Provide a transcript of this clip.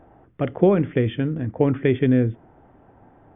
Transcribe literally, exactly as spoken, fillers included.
But core inflation, and core inflation is